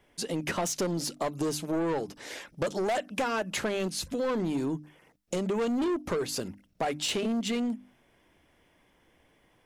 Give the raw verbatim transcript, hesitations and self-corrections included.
and customs of this world, but let God transform you into a new person by changing